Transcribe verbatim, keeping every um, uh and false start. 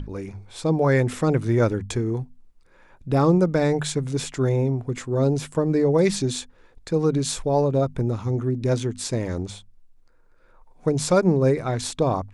some way in front of the other two, down the banks of the stream which runs from the oasis till it is swallowed up in the hungry desert sands, when suddenly I stopped